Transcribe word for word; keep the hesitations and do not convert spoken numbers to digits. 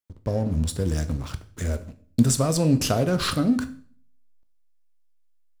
bauen, dann muss der leer gemacht werden. Und das war so ein Kleiderschrank.